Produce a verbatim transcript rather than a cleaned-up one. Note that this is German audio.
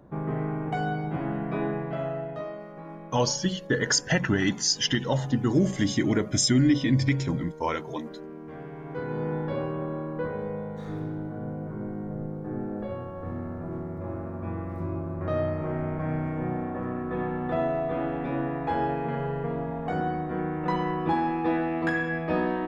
Aus Sicht der Expatriates steht oft die berufliche oder persönliche Entwicklung im Vordergrund.